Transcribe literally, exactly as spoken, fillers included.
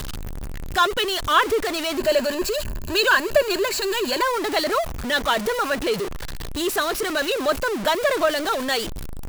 Company ఆర్థిక నివేదికల గురించి మీరు అంత నిర్లక్ష్యంగా ఎలా ఉండగలరో నాకు అర్థం అవ్వట్లేదు. ఈ సంవత్సరం అవి మొత్తం గందరగోళంగా ఉన్నాయి.